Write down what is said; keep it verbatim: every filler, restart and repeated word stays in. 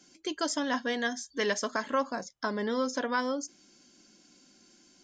Característicos son las venas de las hojas rojas, a menudo observados